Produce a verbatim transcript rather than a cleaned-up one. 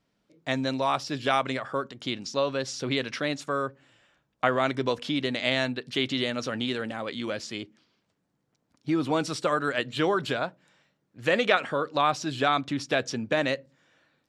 and then lost his job and he got hurt to Kedon Slovis. So he had to transfer. Ironically, both Kedon and J T Daniels are neither now at U S C. He was once a starter at Georgia. Then he got hurt, lost his job to Stetson Bennett.